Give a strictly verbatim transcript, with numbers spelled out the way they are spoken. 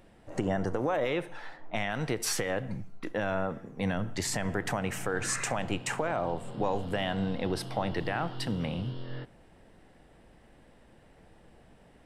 at the end of the wave, and it said, uh, you know, December twenty-first, twenty twelve. Well, then it was pointed out to me